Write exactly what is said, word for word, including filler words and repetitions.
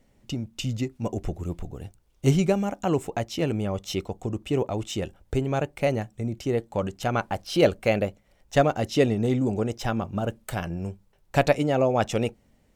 tim tije ma opogore opogore. E higa mar alufu achiel mia ochiko kod piero auchiel, piny mar Kenya ne nitiere kod chama achiel kende. Chama achiel ni ne iluongo ni chama mar KANU. Kata inyalo wacho ni